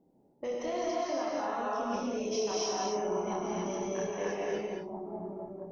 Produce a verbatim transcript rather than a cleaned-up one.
Peut-être la parole qui m'était échappée revenait à peine.